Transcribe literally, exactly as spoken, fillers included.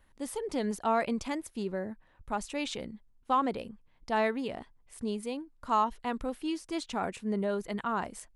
The symptoms are intense fever, prostration, vomiting, diarrhea, sneezing, cough, and profuse discharge from the nose and eyes.